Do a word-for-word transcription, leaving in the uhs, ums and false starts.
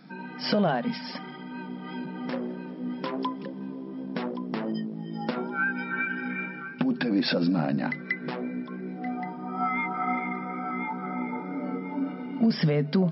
solares. Putevi saznanja. U svetu